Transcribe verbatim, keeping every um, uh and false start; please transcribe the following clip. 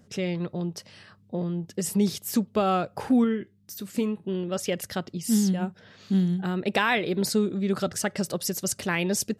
entwickeln und, und es nicht super cool zu finden, was jetzt gerade ist. Mhm. Ja. Mhm. Ähm, egal, eben so wie du gerade gesagt hast, ob es jetzt was Kleines be-